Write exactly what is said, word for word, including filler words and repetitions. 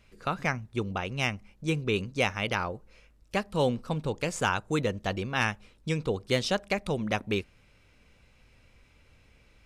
khó khăn vùng bãi ngang, ven biển và hải đảo. Các thôn không thuộc các xã quy định tại điểm A nhưng thuộc danh sách các thôn đặc biệt.